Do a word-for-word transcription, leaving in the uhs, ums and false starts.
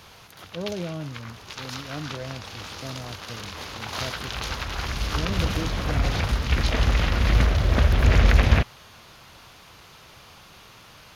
Early on, when, when the M branch was spun off from, from Texas, one of the big problems